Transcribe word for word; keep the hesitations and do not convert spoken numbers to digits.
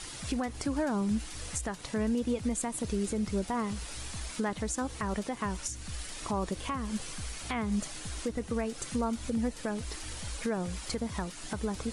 She went to her own, stuffed her immediate necessities into a bag, let herself out of the house, called a cab, and, with a great lump in her throat, drove to the help of Letty.